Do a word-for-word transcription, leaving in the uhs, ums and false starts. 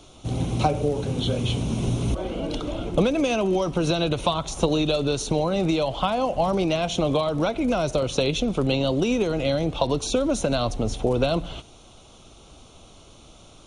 type organization. A Minuteman Award presented to Fox Toledo this morning. The Ohio Army National Guard recognized our station for being a leader in airing public service announcements for them.